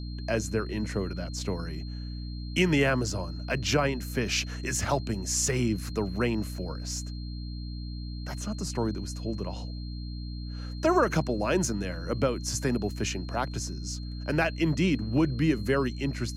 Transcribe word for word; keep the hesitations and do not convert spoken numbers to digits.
as their intro to that story. In the Amazon, a giant fish is helping save the rainforest. That's not the story that was told at all. There were a couple lines in there about sustainable fishing practices, and that indeed would be a very interesting